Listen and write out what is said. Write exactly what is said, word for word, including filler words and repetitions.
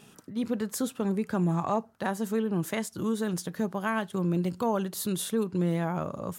lige på det tidspunkt, vi kommer herop, der er selvfølgelig nogle faste udsendelser, der kører på radioen, men det går lidt sådan sløvt med at,